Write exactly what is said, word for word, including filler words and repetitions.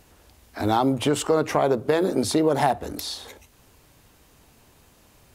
And I'm just going to try to bend it and see what happens.